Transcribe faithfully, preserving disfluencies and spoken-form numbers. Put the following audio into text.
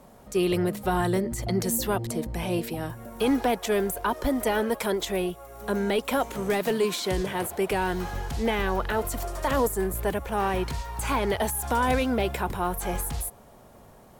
dealing with violent and disruptive behaviour. In bedrooms up and down the country, a makeup revolution has begun. Now, out of thousands that applied, ten aspiring makeup artists